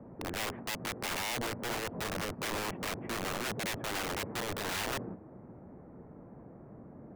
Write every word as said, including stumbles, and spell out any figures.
já está preparado, eu tenho a resposta da estativa operacional já foi gerada.